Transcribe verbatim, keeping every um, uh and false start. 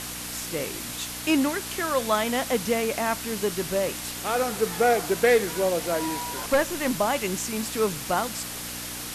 stage. In North Carolina, a day after the debate. I don't debate, debate as well as I used to. President Biden seems to have bounced